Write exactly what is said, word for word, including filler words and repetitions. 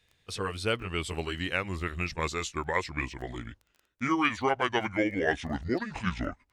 Sarah Zebnabis of Alevi, and Lizek Nishmas Esther Basarbis of Alevi. Here is Rabbi David Goldwasser with Morning Chizuk